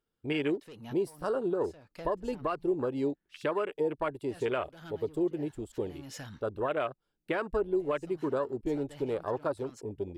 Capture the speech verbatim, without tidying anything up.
మీరు మీ స్థలంలో public bathroom మరియు షవర్ ఏర్పాటు చేసేలా ఒక చోటుని చూసుకోండి. తద్వారా క్యాంపర్లు వాటిని కూడా ఉపయోగించుకునే అవకాశం ఉంటుంది.